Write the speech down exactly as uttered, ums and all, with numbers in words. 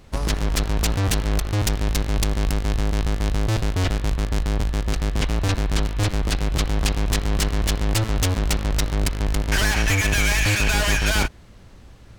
Drastic interventions are reserved.